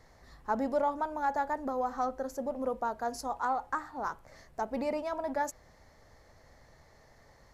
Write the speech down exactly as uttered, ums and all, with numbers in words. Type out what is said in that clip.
Habibur Rahman mengatakan bahwa hal tersebut merupakan soal akhlak, tapi dirinya menegaskan